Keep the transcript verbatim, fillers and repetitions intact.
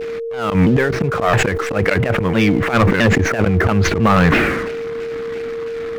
Um, there are some classics, like uh, definitely Final Fantasy seven comes to mind.